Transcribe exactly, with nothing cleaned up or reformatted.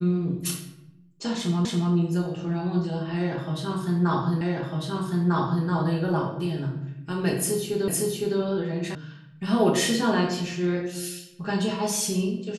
嗯，叫什么什么名字？我突然忘记了，还是好像很老很，还是好像很老很老的一个老店了。然后每次去都每次去都人山，然后我吃下来，其实我感觉还行，就是